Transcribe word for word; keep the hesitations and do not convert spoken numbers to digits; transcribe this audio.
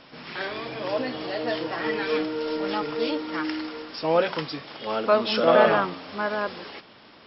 السلام عليكم. وعليكم السلام. مرحبا.